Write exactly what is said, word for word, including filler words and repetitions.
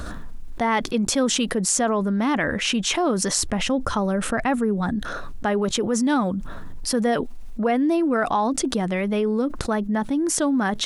that until she could settle the matter, she chose a special color for everyone, by which it was known, so that when they were all together they looked like nothing so much